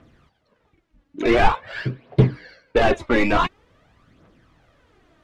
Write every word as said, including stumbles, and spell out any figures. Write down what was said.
Yeah, that's pretty nice.